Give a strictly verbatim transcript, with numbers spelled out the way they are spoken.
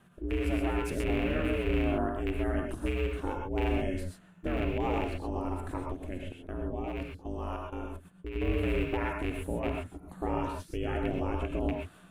These events are therefore in very clear-cut ways. There was a lot of complication. There was a lot of moving back and forth across the ideological